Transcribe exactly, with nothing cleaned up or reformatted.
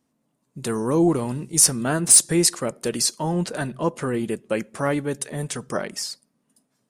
The Roton is a manned spacecraft that is owned and operated by private enterprise.